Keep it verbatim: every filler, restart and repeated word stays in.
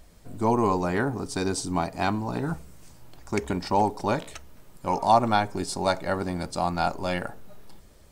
go to a layer. Let's say this is my M layer. Click Control click. It will automatically select everything that's on that layer.